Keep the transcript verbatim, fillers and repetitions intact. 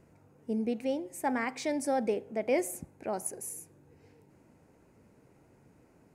In between, some actions are there, that is process.